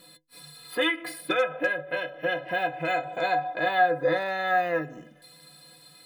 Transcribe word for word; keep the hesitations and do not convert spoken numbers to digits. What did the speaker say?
Six, seven.